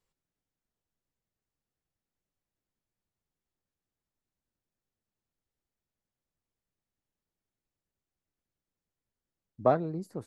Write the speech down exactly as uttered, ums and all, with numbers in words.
Vale, listo.